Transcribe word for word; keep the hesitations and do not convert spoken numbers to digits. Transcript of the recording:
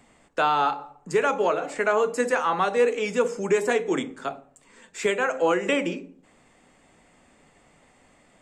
তা যেটা বলা সেটা হচ্ছে যে আমাদের এই যে ফুড এসআই পরীক্ষা সেটার অলরেডি